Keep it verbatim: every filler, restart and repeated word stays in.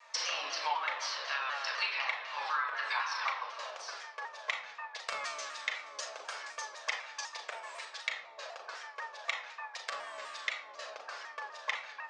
scenes, moments uh, that we've had over the past couple of months.